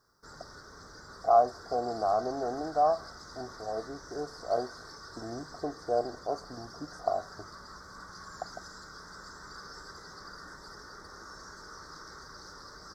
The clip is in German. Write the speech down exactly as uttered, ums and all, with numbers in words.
Da ich keine Namen nennen darf, umschreibe ich es als Chemiekonzern aus Ludwigshafen.